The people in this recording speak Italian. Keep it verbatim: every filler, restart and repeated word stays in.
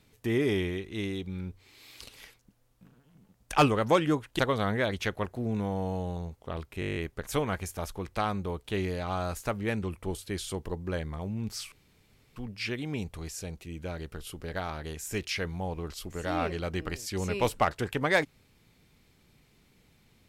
E, e, allora voglio chiedere cosa, magari c'è qualcuno, qualche persona che sta ascoltando che ha, sta vivendo il tuo stesso problema, un suggerimento che senti di dare per superare, se c'è modo per superare sì, la depressione sì. post-parto, perché magari